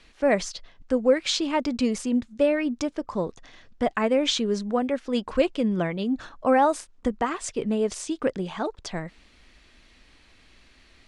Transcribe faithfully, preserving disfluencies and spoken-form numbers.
First, the work she had to do seemed very difficult, but either she was wonderfully quick in learning, or else the basket may have secretly helped her.